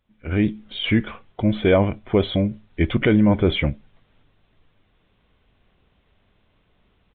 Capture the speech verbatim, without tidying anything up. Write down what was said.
Riz, sucre, conserves, poissons et toute l'alimentation.